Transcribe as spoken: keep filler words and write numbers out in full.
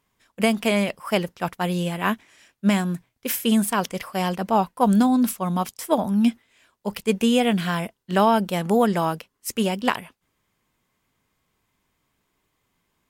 Och den kan ju självklart variera, men det finns alltid ett skäl där bakom, någon form av tvång. Och det är det den här lagen, vår lag, speglar.